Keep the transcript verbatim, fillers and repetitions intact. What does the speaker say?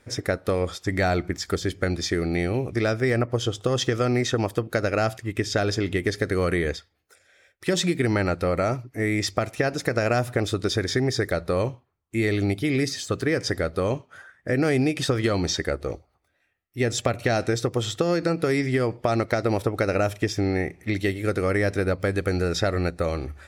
τοις εκατό στην κάλπη της εικοστής πέμπτης Ιουνίου, δηλαδή ένα ποσοστό σχεδόν ίσο με αυτό που καταγράφηκε και στις άλλες ηλικιακές κατηγορίες. Πιο συγκεκριμένα τώρα, οι Σπαρτιάτες καταγράφηκαν στο τέσσερα κόμμα πέντε τοις εκατό, η Ελληνική Λύση στο τρία τοις εκατό, ενώ η Νίκη στο δύο κόμμα πέντε τοις εκατό. Για τους Σπαρτιάτες το ποσοστό ήταν το ίδιο πάνω κάτω με αυτό που καταγράφηκε στην ηλικιακή κατηγορία τριάντα πέντε με πενήντα τέσσερα ετών.